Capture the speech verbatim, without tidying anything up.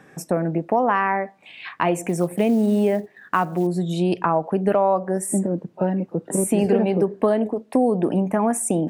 transtorno bipolar, a esquizofrenia, abuso de álcool e drogas, síndrome do pânico, tudo, síndrome do pânico, tudo. Então, assim,